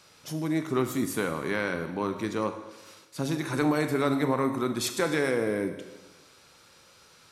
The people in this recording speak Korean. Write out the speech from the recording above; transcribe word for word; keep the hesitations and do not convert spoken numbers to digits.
충분히 그럴 수 있어요. 예, 뭐 이렇게 저 사실 가장 많이 들어가는 게 바로 그런 식자재